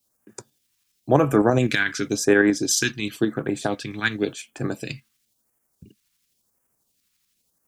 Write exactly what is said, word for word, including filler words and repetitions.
One of the running gags of the series is Sidney frequently shouting Language, Timothy!